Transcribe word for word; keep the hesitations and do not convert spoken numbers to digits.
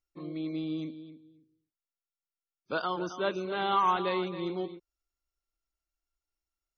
المؤمنين فأرسلنا عليهم